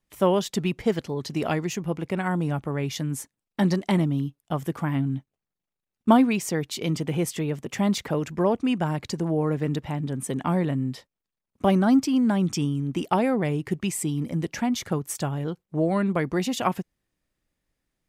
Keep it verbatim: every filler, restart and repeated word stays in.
thought to be pivotal to the Irish Republican Army operations and an enemy of the Crown. My research into the history of the trenchcoat brought me back to the War of Independence in Ireland. By nineteen nineteen, the I R A could be seen in the trenchcoat style worn by British officers